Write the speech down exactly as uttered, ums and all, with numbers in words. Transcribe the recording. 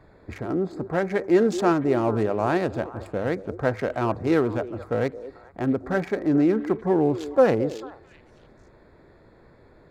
The pressure inside the alveoli is atmospheric, the pressure out here is atmospheric, and the pressure in the intrapleural space